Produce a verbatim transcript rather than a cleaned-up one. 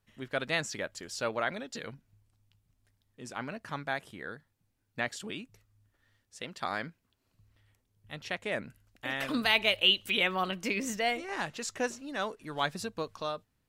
we've got a dance to get to. So what I'm going to do is I'm going to come back here next week, same time, and check in. And come back at eight p.m. on a Tuesday? Yeah, just because, you know, your wife is at book club.